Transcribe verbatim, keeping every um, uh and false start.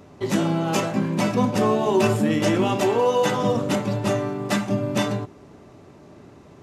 Já comprou seu amor.